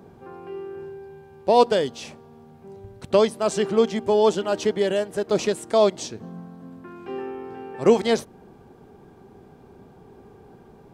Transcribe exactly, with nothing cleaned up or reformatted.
Podejdź. Ktoś z naszych ludzi położy na ciebie ręce, to się skończy. Również